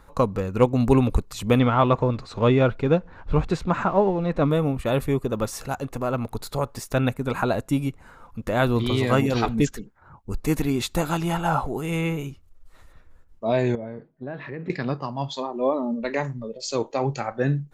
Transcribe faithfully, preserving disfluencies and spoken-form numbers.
بدراجون بول وما كنتش باني معاها علاقه وانت صغير كده، تروح تسمعها اه اغنيه تمام ومش عارف ايه وكده. بس لا انت بقى لما كنت تقعد تستنى كده الحلقه تيجي وانت قاعد وانت دي صغير متحمس والتتر كده. والتتر يشتغل، يا لهوي. ايوه ايوه، لا الحاجات دي كان لها طعمها بصراحه، اللي هو انا راجع من المدرسه وبتاع وتعبان